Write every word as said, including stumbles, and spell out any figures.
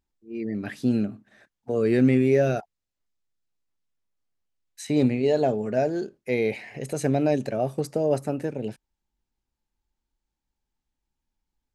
Y me imagino. O yo en mi vida, sí, en mi vida laboral, eh, esta semana del trabajo estaba bastante relajado.